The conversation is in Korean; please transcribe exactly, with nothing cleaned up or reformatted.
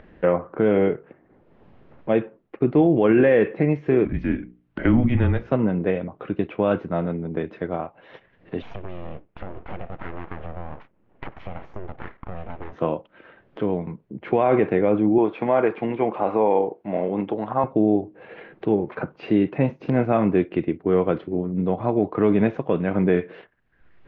그 와이프도 원래 테니스 이제 배우기는 했었는데 막 그렇게 좋아하진 않았는데 제가 제 시간에 좀 데리고 다녀가지고 같이 레슨도 받고 이러면서 좀 좋아하게 돼가지고 주말에 종종 가서 뭐 운동하고 또 같이 테니스 치는 사람들끼리 모여가지고 운동하고 그러긴 했었거든요. 근데